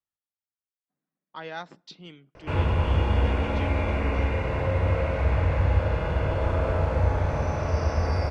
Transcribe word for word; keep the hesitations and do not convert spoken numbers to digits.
I asked him to let me use the kitchen.